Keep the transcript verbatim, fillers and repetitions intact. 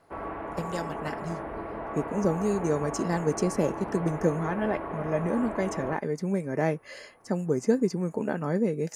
Em đeo mặt nạ đi. Thì cũng giống như điều mà chị Lan vừa chia sẻ, cái từ bình thường hóa nó lại một lần nữa nó quay trở lại với chúng mình ở đây. Trong buổi trước thì chúng mình cũng đã nói về cái